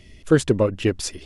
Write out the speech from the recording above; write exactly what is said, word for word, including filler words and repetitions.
First about Gypsy.